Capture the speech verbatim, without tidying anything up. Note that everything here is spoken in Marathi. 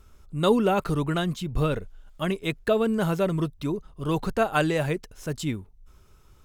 नऊ लाख रुग्णांची भर आणि एक्कावन्न हजार मृत्यू रोखता आले आहेत सचिव